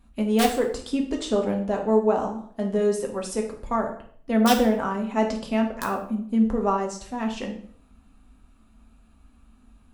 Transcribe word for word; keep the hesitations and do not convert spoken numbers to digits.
In the effort to keep the children that were well and those that were sick apart, their mother and I had to camp out in improvised fashion.